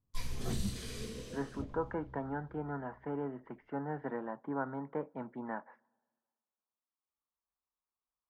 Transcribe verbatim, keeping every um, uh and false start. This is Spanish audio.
Resultó que el cañón tiene una serie de secciones relativamente empinadas.